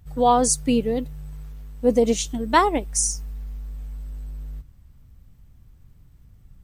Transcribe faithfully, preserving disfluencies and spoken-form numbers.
Quoz period with additional barracks.